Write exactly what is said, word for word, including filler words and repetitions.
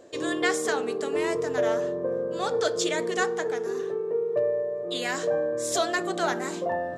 自分らしさを認め合えたならもっと気楽だったかな。いや、そんなことはない。